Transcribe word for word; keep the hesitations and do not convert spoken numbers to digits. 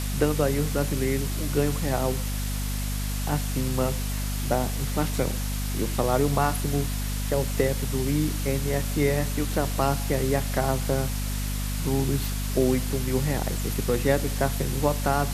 dando aí aos brasileiros um ganho real acima da inflação. E o salário máximo, que é o teto do I N S S, ultrapasse aí a casa dos oito mil reais. Esse projeto está sendo votado